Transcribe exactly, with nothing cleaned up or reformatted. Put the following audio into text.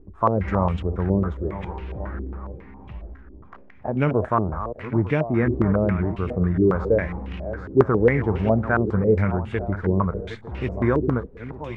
five drones with the longest reach. At number five, we've got the M Q nine Reaper from the U S A. With a range of one thousand eight hundred fifty kilometers, it's the ultimate